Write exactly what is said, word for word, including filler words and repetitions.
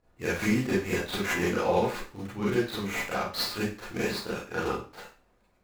Er fiel dem Herzog schnell auf und wurde zum Stabsrittmeister ernannt.